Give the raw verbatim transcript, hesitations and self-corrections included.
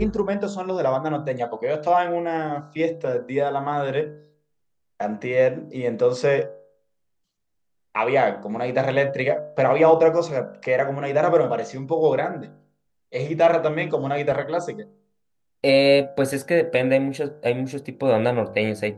instrumentos son los de la banda norteña? Porque yo estaba en una fiesta del Día de la Madre, antier, y entonces había como una guitarra eléctrica, pero había otra cosa que era como una guitarra, pero me parecía un poco grande. ¿Es guitarra también como una guitarra clásica? Eh, pues es que depende, hay muchos, hay muchos tipos de banda norteñas. Hay